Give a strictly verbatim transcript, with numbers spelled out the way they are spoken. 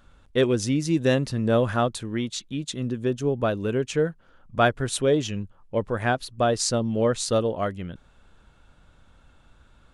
It was easy then to know how to reach each individual by literature, by persuasion, or perhaps by some more subtle argument.